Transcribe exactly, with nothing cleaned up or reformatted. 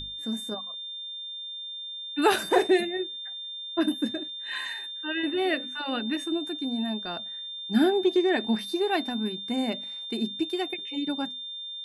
そうそう。そうです。それで、そう、で、その時になんか、何匹ぐらい、ごひきぐらい多分いて、で、いっぴきだけ毛色が